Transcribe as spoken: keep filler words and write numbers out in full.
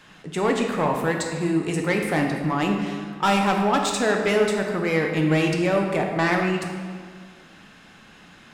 Georgie Crawford, who is a great friend of mine, I have watched her build her career in radio, get married,